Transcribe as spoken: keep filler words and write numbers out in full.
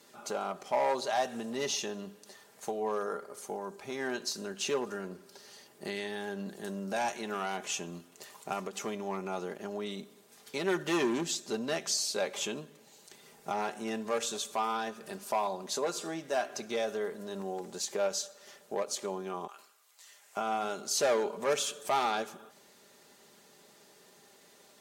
Uh, Paul's admonition for for parents and their children, and and that interaction uh, between one another. And we introduced the next section uh, in verses five and following. So let's read that together, and then we'll discuss what's going on. Uh, so verse five.